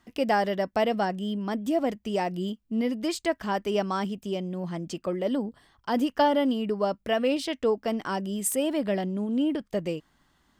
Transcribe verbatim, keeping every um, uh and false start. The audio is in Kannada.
ಬಳಕೆದಾರರ ಪರವಾಗಿ ಮಧ್ಯವರ್ತಿಯಾಗಿ ನಿರ್ದಿಷ್ಟ ಖಾತೆಯ ಮಾಹಿತಿಯನ್ನು ಹಂಚಿಕೊಳ್ಳಲು ಅಧಿಕಾರ ನೀಡುವ ಪ್ರವೇಶ ಟೋಕನ್ ಆಗಿ ಸೇವೆಗಳನ್ನು ನೀಡುತ್ತದೆ.